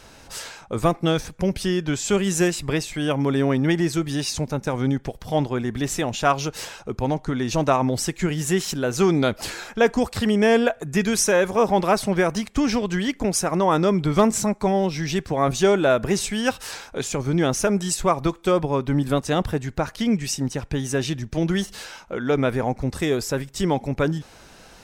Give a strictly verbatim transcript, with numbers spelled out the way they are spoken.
vingt-neuf pompiers de Cerizay, Bressuire, Mauléon et Nueil-les-Aubiers sont intervenus pour prendre les blessés en charge pendant que les gendarmes ont sécurisé la zone. La cour criminelle des Deux-Sèvres rendra son verdict aujourd'hui concernant un homme de vingt-cinq ans jugé pour un viol à Bressuire, survenu un samedi soir d'octobre deux mille vingt et un près du parking du cimetière paysager du Pont-d'Huy. L'homme avait rencontré sa victime en compagnie